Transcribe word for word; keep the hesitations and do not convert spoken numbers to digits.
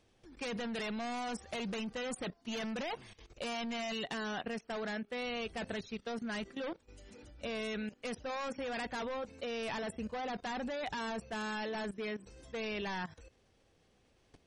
que tendremos el veinte de septiembre en el uh, restaurante Catrachitos Nightclub. Eh, esto se llevará a cabo eh, a las cinco de la tarde hasta las diez de la